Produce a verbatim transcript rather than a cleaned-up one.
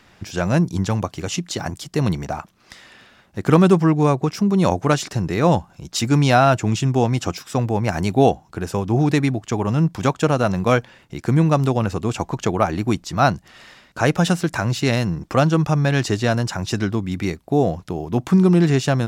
주장은 인정받기가 쉽지 않기 때문입니다. 그럼에도 불구하고 충분히 억울하실 텐데요. 지금이야 종신보험이 저축성보험이 아니고 그래서 노후 대비 목적으로는 부적절하다는 걸 금융감독원에서도 적극적으로 알리고 있지만 가입하셨을 당시엔 불안전 판매를 제재하는 장치들도 미비했고 또 높은 금리를 제시하면서